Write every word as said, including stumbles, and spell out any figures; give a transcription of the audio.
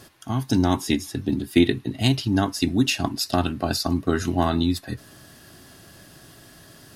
After Nazis had been defeated, an anti-Nazi witch hunt started by some bourgeois newspapers.